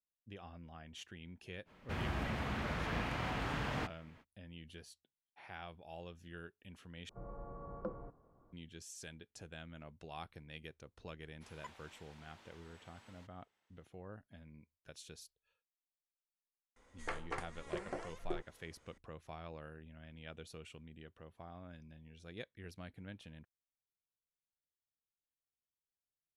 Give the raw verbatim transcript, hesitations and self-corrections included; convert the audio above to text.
the online stream kit, or the, um, and you just have all of your information. You just send it to them in a block, and they get to plug it into that virtual map that we were talking about before. And that's just, you know, you have it like a profile, like a Facebook profile, or, you know, any other social media profile. And then you're just like, yep, here's my convention info.